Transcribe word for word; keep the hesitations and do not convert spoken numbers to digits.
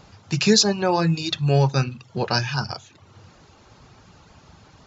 Because I know I need more than what I have.